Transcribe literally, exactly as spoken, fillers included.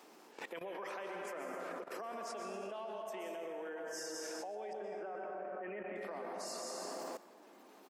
And what we're hiding from, the promise of novelty, in other words, always ends up an empty promise.